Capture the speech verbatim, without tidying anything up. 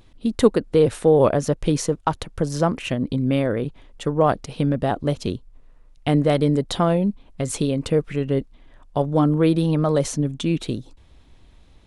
He took it therefore as a piece of utter presumption in Mary to write to him about Letty, and that in the tone, as he interpreted it, of one reading him a lesson of duty.